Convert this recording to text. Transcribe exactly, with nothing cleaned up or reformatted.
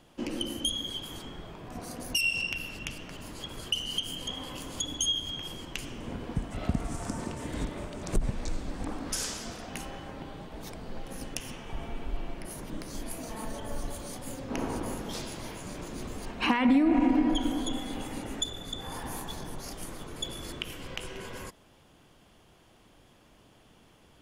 Had you?